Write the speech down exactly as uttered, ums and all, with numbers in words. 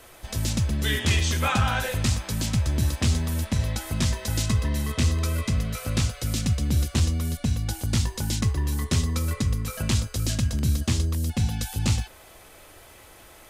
Release your body.